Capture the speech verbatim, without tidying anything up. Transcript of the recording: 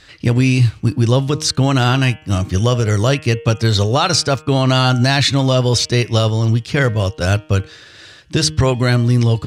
Yeah, we, we, we love what's going on. I don't know if you love it or like it, but there's a lot of stuff going on, national level, state level, and we care about that. But this program, Lean Local